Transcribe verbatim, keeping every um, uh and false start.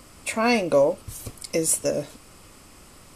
triangle is the